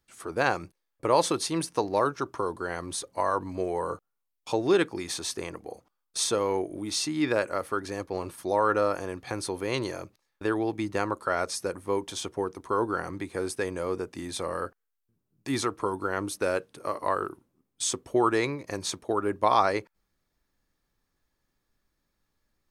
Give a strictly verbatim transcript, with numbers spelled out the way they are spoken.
for them. But also it seems that the larger programs are more politically sustainable. So we see that, uh, for example, in Florida and in Pennsylvania, there will be Democrats that vote to support the program because they know that these are these are programs that uh, are supporting and supported by